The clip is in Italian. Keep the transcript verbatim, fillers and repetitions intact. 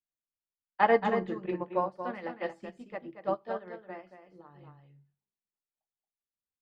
Ha raggiunto il primo posto nella classifica di Total Request Live.